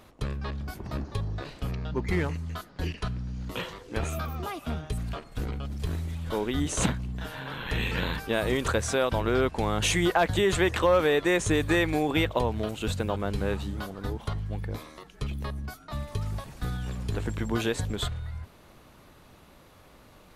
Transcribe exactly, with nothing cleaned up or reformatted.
Beau cul, hein. Merci. Boris. Il y a une tresseur dans le coin. Je suis hacké, je vais crever, décéder, mourir. Oh mon Dieu, c'était normal ma vie, mon amour, mon cœur. T'as fait le plus beau geste, monsieur.